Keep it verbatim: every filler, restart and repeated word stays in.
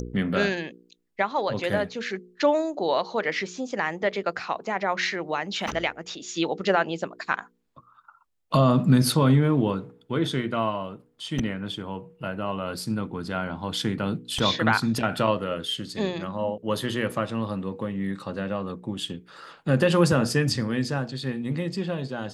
明白。嗯，然后我觉得就是中国或者是新西兰的这个考驾照是完全的两个体系，我不知道你怎么看。呃，没错，因为我我也涉及到去年的时候来到了新的国家，然后涉及到需要是吧？更新驾照的事情，然嗯。后我其实也发生了很多关于考驾照的故事。呃，但是我想先请问一下，就是您可以介绍一下